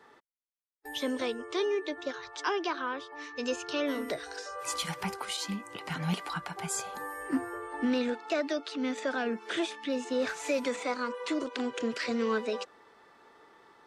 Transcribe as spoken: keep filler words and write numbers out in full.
J'aimerais une tenue de pirate, un garage et des Skylanders. Si tu vas pas te coucher, le Père Noël pourra pas passer. Mais le cadeau qui me fera le plus plaisir, c'est de faire un tour dans ton traîneau avec.